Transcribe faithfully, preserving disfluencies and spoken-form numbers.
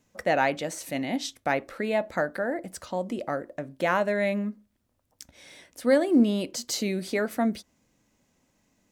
that I just finished by Priya Parker. It's called The Art of Gathering. It's really neat to hear from people